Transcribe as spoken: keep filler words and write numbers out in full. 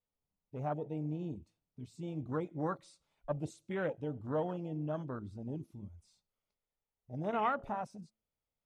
They have what they need. They're seeing great works of the Spirit. They're growing in numbers and influence. And then our passage